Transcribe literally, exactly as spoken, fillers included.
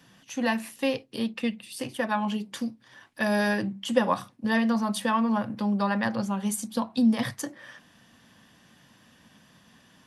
Tu l'as fait et que tu sais que tu vas pas manger tout, euh, tupperware. De la mettre dans un tupperware, dans un- donc dans la mer, dans un récipient inerte.